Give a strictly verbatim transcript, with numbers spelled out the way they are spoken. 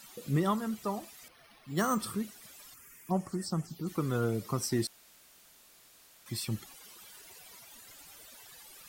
Mais en même temps, il y a un truc en plus, un petit peu comme euh, quand c'est discussion.